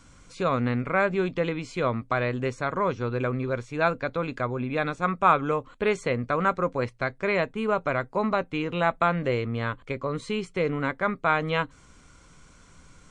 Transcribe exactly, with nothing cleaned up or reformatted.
en radio y televisión para el desarrollo de la Universidad Católica Boliviana San Pablo presenta una propuesta creativa para combatir la pandemia, que consiste en una campaña